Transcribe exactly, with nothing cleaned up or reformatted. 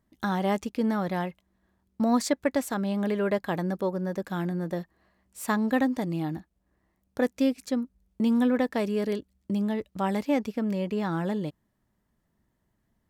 ആരാധിക്കുന്ന ഒരാൾ മോശപ്പെട്ട സമയങ്ങളിലൂടെ കടന്നുപോകുന്നത് കാണുന്നത് സങ്കടം തന്നെയാണ്; പ്രത്യേകിച്ചും നിങ്ങളുടെ കരിയറിൽ നിങ്ങൾ വളരെയധികം നേടിയ ആളല്ലേ.